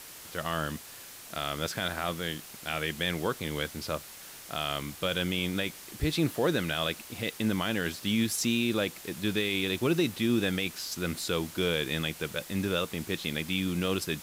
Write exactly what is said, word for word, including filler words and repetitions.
their arm. Um, that's kind of how they how they've been working with and stuff. Um, but I mean, like pitching for them now, like hit in the minors, do you see like do they like what do they do that makes them so good in like the in developing pitching? Like, do you notice a